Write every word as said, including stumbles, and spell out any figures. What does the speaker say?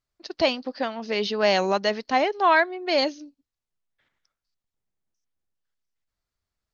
Muito tempo que eu não vejo ela. Ela deve estar enorme mesmo.